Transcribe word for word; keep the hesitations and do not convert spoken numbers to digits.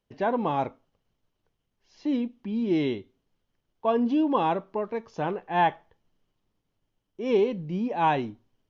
H R mark. C P A, Consumer Protection Act. A D I,